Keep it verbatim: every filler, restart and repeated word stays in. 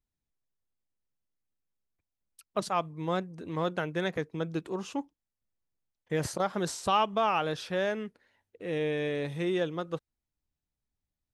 اصعب مواد مواد عندنا كانت ماده اورسو. هي الصراحه مش صعبه علشان آه، هي الماده